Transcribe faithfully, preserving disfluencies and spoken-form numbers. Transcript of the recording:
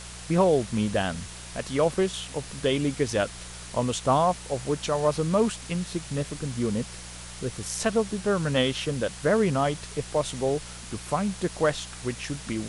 Behold me then, at the office of the Daily Gazette, on the staff of which I was a most insignificant unit, with the settled determination that very night, if possible, to find the quest which should be